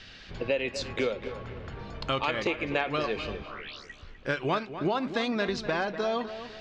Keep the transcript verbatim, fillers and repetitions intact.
that it's good. Okay. I'm taking that well, position. Uh, one one thing that is bad though